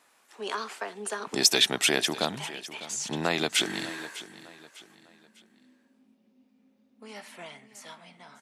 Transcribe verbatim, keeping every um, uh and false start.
Jesteśmy przyjaciółkami? Najlepszymi.